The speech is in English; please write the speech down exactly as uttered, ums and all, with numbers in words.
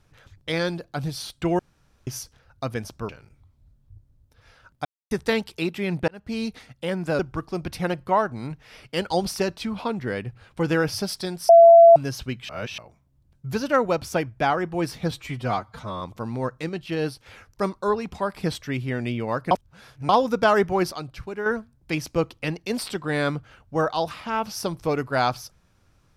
and an historic place of inspiration. I'd like to thank Adrian Benepe and the Brooklyn Botanic Garden and Olmsted two hundred for their assistance on this week's show. Visit our website, Bowery Boys History dot com, for more images from early park history here in New York. And follow the Bowery Boys on Twitter, Facebook, and Instagram, where I'll have some photographs